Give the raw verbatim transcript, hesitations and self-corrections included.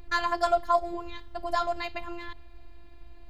แล้วถ้าเกิดรถเข้าอู่เนี่ยแล้วกูจะเอารถไหนไปทำงาน